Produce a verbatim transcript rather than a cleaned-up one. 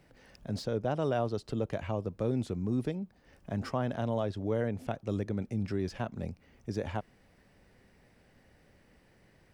And so that allows us to look at how the bones are moving and try and analyze where, in fact, the ligament injury is happening. Is it happening?